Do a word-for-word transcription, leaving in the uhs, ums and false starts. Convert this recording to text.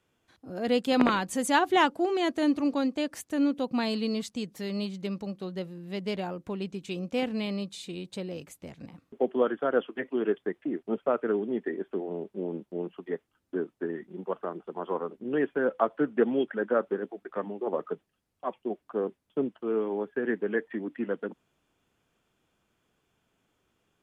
rechemat, se afle acum, iată, într-un context nu tocmai liniștit, nici din punctul de vedere al politicii interne, nici cele externe. Popularizarea subiectului respectiv în Statele Unite este un, un, un subiect de, de importanță majoră. Nu este atât de mult legat de Republica Moldova, cât faptul că sunt o serie de lecții utile pentru